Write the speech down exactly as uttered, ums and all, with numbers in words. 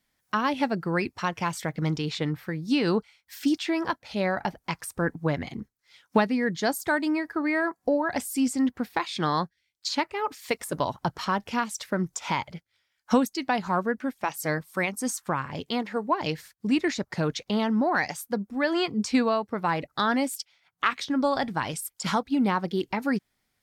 I have a great podcast recommendation for you featuring a pair of expert women. Whether you're just starting your career or a seasoned professional, check out Fixable, a podcast from TED. Hosted by Harvard professor Frances Frei and her wife, leadership coach Anne Morris, the brilliant duo provide honest, actionable advice to help you navigate everything